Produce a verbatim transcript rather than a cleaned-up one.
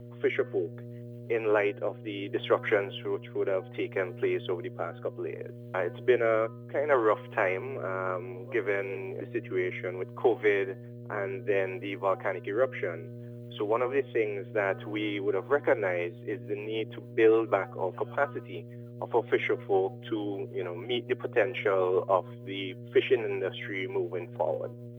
fisherfolk in light of the disruptions which would have taken place over the past couple of years. Uh, it's been a kind of rough time um, given the situation with COVID and then the volcanic eruption. So one of the things that we would have recognized is the need to build back our capacity of our fisherfolk to, you know, meet the potential of the fishing industry moving forward.